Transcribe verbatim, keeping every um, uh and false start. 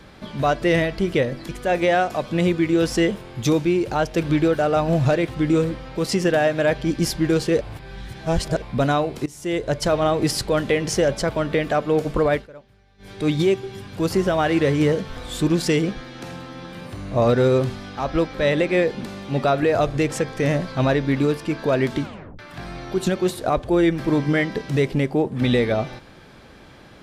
बातें हैं, ठीक है। सीखता गया अपने ही वीडियो से, जो भी आज तक वीडियो डाला हूँ हर एक वीडियो कोशिश रहा है मेरा कि इस वीडियो से अच्छा बनाऊँ, इससे अच्छा बनाऊँ, इस कंटेंट से अच्छा कंटेंट आप लोगों को प्रोवाइड कराऊँ। तो ये कोशिश हमारी रही है शुरू से ही, और आप लोग पहले के मुकाबले अब देख सकते हैं हमारी वीडियोज़ की क्वालिटी, कुछ न कुछ आपको इम्प्रूवमेंट देखने को मिलेगा।